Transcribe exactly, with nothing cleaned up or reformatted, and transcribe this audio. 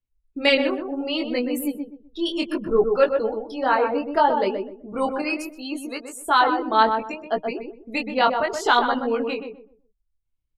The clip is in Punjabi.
ਮੈਨੂੰ ਉਮੀਦ ਨਹੀਂ ਸੀ ਕਿ ਇੱਕ ਬ੍ਰੋਕਰ ਤੋਂ ਕਿਰਾਏ ਦੇ ਘਰ ਲਈ ਬ੍ਰੋਕਰੇਜ ਫੀਸ ਵਿੱਚ ਸਾਰੀ ਮਾਰਕੀਟਿੰਗ ਅਤੇ ਵਿਗਿਆਪਨ ਸ਼ਾਮਲ ਹੋਣਗੇ।